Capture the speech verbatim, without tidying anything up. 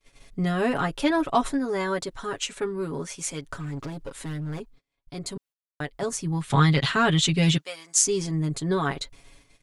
"No, I cannot often allow a departure from rules," he said kindly but firmly, "and tomorrow night Elsie will find it harder to go to bed in season than tonight."